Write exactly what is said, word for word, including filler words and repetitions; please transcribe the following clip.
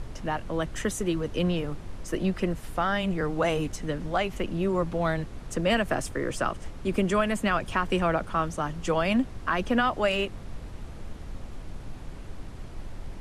to that electricity within you so that you can find your way to the life that you were born to manifest for yourself. You can join us now at kathy heller dot com slash join. I cannot wait.